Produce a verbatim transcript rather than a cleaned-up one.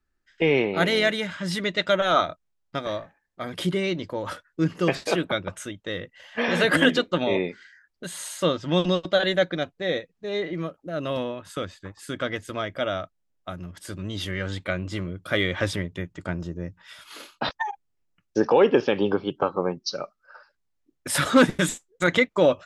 えあれやえ、り始めてから、なんか、あの、綺麗にこう、運動習慣がついて、で、それからちょっいい、ともええ、う、そうです、物足りなくなって、で、今、あの、そうですね、数ヶ月前から、あの、普通のにじゅうよじかんジム通い始めてって感じで、すごいですね、リングフィットアドベンチャー。そうです。結構、